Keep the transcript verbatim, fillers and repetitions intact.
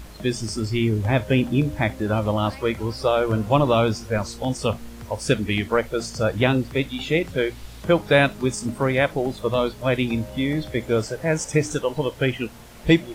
businesses here who have been impacted over the last week or so, and one of those is our sponsor of seven for You Breakfast, uh, Young's Veggie Shed, who helped out with some free apples for those waiting in queues, because it has tested a lot of people, people